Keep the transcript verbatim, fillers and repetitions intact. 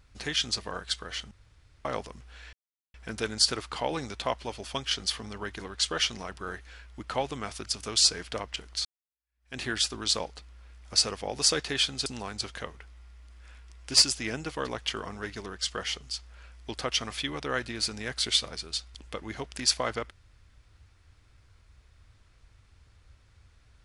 representations of our expression, compile them. And then instead of calling the top-level functions from the regular expression library, we call the methods of those saved objects. And here's the result, a set of all the citations and lines of code. This is the end of our lecture on regular expressions. We'll touch on a few other ideas in the exercises, but we hope these five episodes